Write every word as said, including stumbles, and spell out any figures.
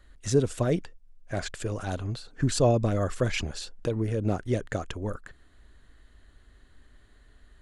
"Is it a fight?" asked Phil Adams, who saw by our freshness that we had not yet got to work.